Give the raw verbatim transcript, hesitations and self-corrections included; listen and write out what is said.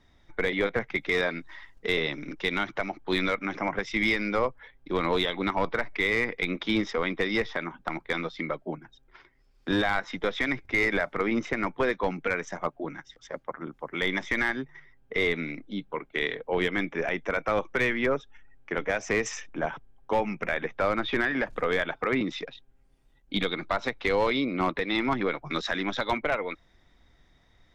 pero hay otras que quedan, eh, que no estamos pudiendo, no estamos recibiendo, y bueno, hay algunas otras que en quince o veinte días ya nos estamos quedando sin vacunas. La situación es que la provincia no puede comprar esas vacunas, o sea, por, por ley nacional, eh, y porque obviamente hay tratados previos, que lo que hace es las compra el Estado Nacional y las provee a las provincias. Y lo que nos pasa es que hoy no tenemos, y bueno, cuando salimos a comprar, bueno,